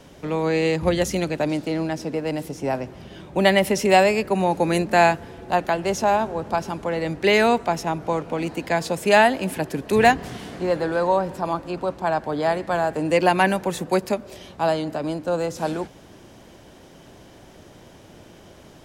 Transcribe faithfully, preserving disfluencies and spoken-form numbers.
No solo es joya, sino que también tiene una serie de necesidades. Unas necesidades que, como comenta la alcaldesa, pues pasan por el empleo, pasan por política social, infraestructura, y desde luego estamos aquí pues para apoyar y para tender la mano, por supuesto, al Ayuntamiento de Sanlúcar.